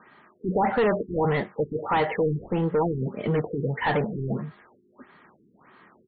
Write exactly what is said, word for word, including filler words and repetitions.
The decorative ornament was applied to clean drawing, imitating cutting ornaments.